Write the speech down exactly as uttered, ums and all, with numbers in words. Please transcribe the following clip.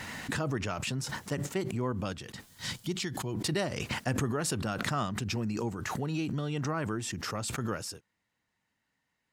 Coverage options that fit your budget. Get your quote today at Progressive dot com to join the over twenty-eight million drivers who trust Progressive.